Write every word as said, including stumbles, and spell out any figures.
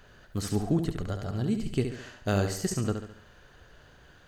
на слуху, типа дата-аналитики. Естественно,